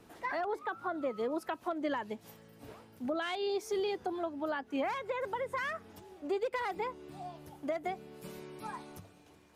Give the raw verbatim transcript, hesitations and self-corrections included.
अरे उसका फोन दे दे, उसका फोन दिला दे। बुलाई इसलिए तुम लोग बुलाती है। दे बड़ी सा दीदी का है, दे दे दे